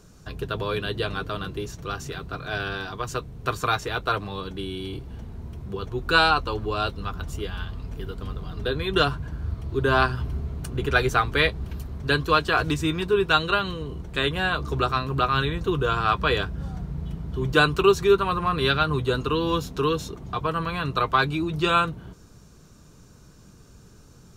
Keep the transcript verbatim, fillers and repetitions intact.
Nah, kita bawain aja, nggak tahu nanti setelah si Atar eh, apa terserah si Atar mau dibuat buka atau buat makan siang gitu teman-teman. Dan ini udah udah dikit lagi sampai, dan cuaca di sini tuh di Tangerang kayaknya ke belakang-ke-belakangan ini tuh udah apa ya? Hujan terus gitu teman-teman, ya kan, hujan terus terus apa namanya? Ntar pagi hujan,